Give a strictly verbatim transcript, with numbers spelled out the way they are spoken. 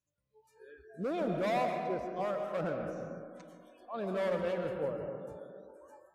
Me and golf just aren't friends. I don't even know what I'm aiming for.